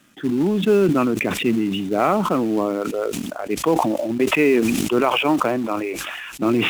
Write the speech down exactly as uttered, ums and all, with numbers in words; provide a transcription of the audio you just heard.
Toulouse, dans le quartier des Isards, où euh, à l'époque on, on mettait de l'argent quand même dans les, dans les